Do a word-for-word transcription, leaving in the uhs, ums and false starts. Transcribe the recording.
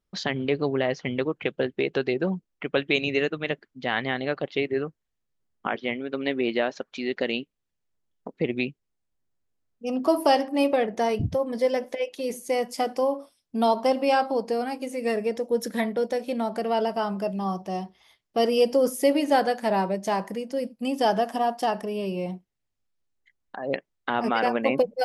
Sunday को बुलाया, Sunday को ट्रिपल पे तो दे दो। ट्रिपल पे नहीं दे रहे तो मेरा जाने आने का खर्चा ही दे दो। अर्जेंट में तुमने भेजा, सब चीजें करी, और फिर भी। इनको फर्क नहीं पड़ता। एक तो मुझे लगता है कि इससे अच्छा तो नौकर भी आप होते हो ना किसी घर के, तो कुछ घंटों तक ही नौकर वाला काम करना होता है। पर ये तो उससे भी ज्यादा खराब है, चाकरी तो इतनी ज्यादा खराब चाकरी है ये। अगर आप अगर मानोगे आपको नहीं।